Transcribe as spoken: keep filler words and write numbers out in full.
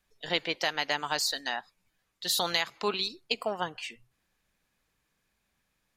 répéta madame Rasseneur, de son air poli et convaincu.